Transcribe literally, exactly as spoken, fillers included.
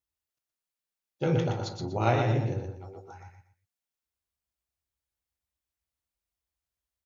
Don't ask why, he doesn't know why.